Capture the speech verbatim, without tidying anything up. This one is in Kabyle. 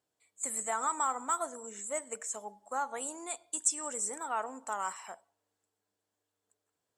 Tebda amermeɣ d wejbad deg tɣeggaḍin i tt-yurzen ɣer umeṭreḥ.